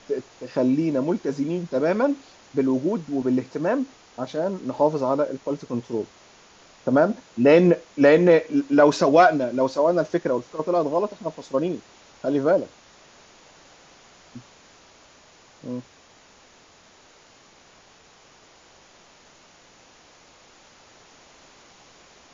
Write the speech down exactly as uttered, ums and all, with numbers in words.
تخلينا ملتزمين تماما بالوجود وبالاهتمام عشان نحافظ على الكواليتي كنترول. تمام، لان لان لو سوقنا لو سوقنا الفكره والفكره طلعت غلط احنا خسرانين، خلي بالك. م-